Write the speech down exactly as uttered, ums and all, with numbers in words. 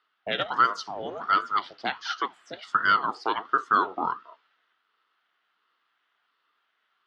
Eine breite Hochreisearchitekt stützt sich vor allem auf seine Bevölkerung.